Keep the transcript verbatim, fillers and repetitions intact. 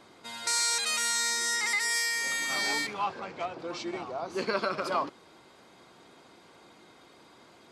They're shooting gas? Yeah.